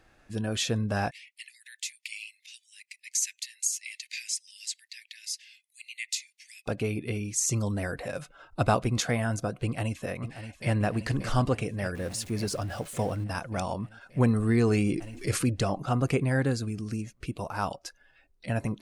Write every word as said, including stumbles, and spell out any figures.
The notion that in order to gain public acceptance and to pass laws to protect us, we needed to propagate a single narrative about being trans, about being anything, anything and that we couldn't complicate narratives because it's unhelpful in that realm, when really, if we don't complicate narratives, we leave people out. And I think